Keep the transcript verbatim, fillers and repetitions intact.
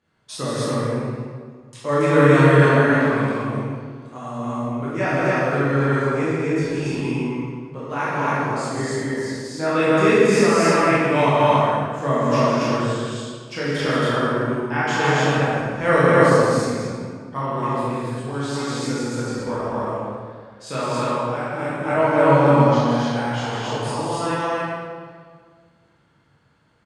So, so or either younger younger company. Um, but yeah, but yeah, they're they're in in the team, but lack lack of experience. Now they did sign a guard from Chargers, Trey Turner, who actually actually had a terrible season, probably his, his worst season since he tore L. So so I I, I don't know how much that actually helps the line.